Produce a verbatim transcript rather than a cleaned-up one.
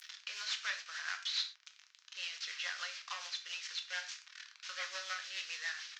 In the spring, perhaps, he answered gently, almost beneath his breath, for they will not need me then.